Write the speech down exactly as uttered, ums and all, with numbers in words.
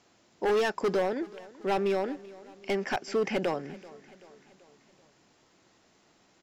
Oyakodon, Ramyeon, and Katsu Tendon.